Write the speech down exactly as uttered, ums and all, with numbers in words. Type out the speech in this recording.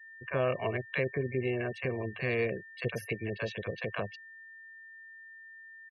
এটার অনেক টাইপের বিরিয়ানি আছে, এর মধ্যে যেটা সিগনেচার সেটা হচ্ছে কাচ্চি।